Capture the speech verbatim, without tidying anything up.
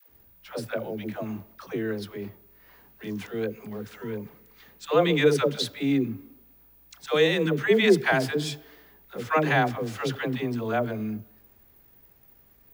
Trust that will become clear as we read through it and work through it. So let me get us up to speed. So in the previous passage, the front half of First Corinthians eleven,